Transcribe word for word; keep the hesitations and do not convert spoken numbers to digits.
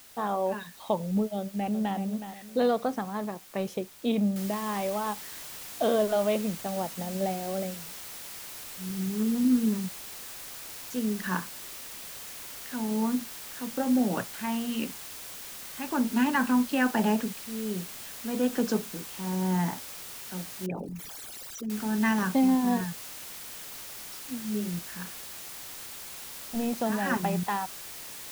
ดาวค่ะของเมืองนั้นๆแล้วเราก็สามารถแบบไปเช็คอินได้ว่าเออเราไปถึงจังหวัดนั้นแล้วอะไรอย่างเงี้ยอืมจริงค่ะเขาเขาโปรโมทให้ให้คนให้นักท่องเที่ยวไปได้ทุกที่ไม่ได้กระจุกอยู่แค่โตเกียวซึ่งก็น่ารักใช่มากๆจริงค่ะอันนี้ส่วนใหญ่อาหารไปตาม